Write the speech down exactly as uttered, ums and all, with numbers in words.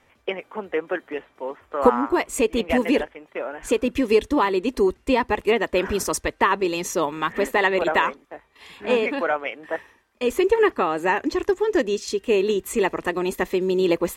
e nel contempo il più esposto comunque a siete i più vir- siete i più virtuali di tutti a partire da tempi insospettabili, insomma, questa è la verità. Sicuramente. E... sicuramente. E senti una cosa, a un certo punto dici che Lizzie, la protagonista femminile, questa